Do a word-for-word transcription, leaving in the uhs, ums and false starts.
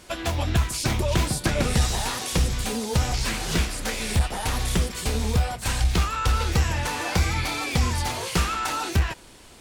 I know I'm not supposed to. I keep you up, keeps me up. I keep you up all night, all night.